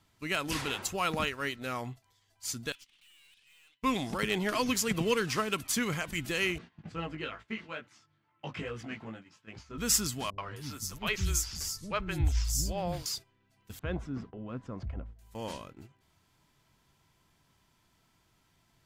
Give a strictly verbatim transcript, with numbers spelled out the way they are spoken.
We got a little bit of twilight right now. So that's boom, right in here. Oh, looks like the water dried up too. Happy day. So we don't have to get our feet wet. Okay, let's make one of these things. So this is what? Alright, this is devices, weapons, walls, defenses. Oh, that sounds kind of fun.